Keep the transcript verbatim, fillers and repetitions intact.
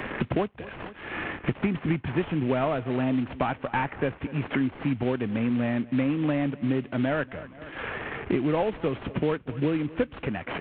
support this. It seems to be positioned well as a landing spot for access to eastern seaboard and mainland, mainland mid-America. It would also support the William Phipps connection,